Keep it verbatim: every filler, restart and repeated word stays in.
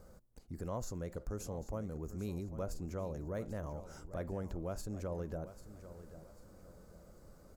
You can also make a personal appointment with me, Weston Jolly, right now by going to weston jolly dot com.